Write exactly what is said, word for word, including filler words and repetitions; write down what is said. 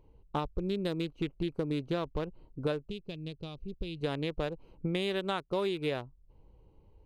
अपनी नमीं चिट्टी कमीजा उप्पर गलती कन्नै काफी पेई जाने पर में रन्हाका होई गेआ।